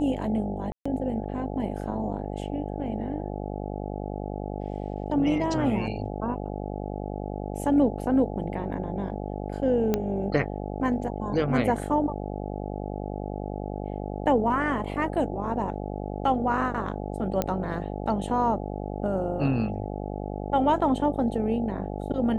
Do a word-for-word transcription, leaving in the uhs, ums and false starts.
อีกอันหนึ่งวะที่มันจะเป็นภาคใหม่เข้าอ่ะ ชื่ออะไรนะจำไม่ได้อ่ะแต่ว่าสนุกสนุกเหมือนกันอันนั้นอ่ะ คือแต่มันจะเรื่องใหมันม่จะเข้ามา แต่ว่าถ้าเกิดว่าแบบต้องว่าส่วนตัวตองนะตองชอบ เอออืมตองว่าตองชอบ Conjuring นะ คือมัน